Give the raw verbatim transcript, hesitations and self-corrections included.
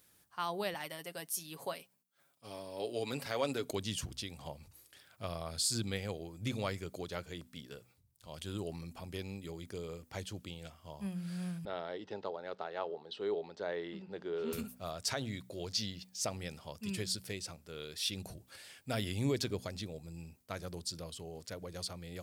还有未来的这个机会？呃，我们台湾的国际处境哈，呃是没有另外一个国家可以比的。哦，就是我们旁边有一个派出兵了，哦，嗯嗯，那一天到晚要打压我们，所以我们在那个、嗯、呃参与国际上面哈、哦，的确是非常的辛苦。嗯、那也因为这个环境，我们大家都知道说，在外交上面要